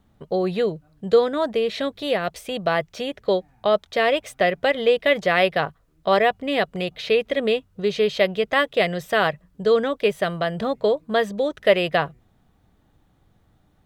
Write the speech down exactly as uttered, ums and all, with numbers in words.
MOU दोनों देशों की आपसी बातचीत को औपचारिक स्तर पर लेकर जाएगा और अपने अपने क्षेत्र में विशेषज्ञता के अनुसार दोनों के संबंधों को मजबूत करेगा।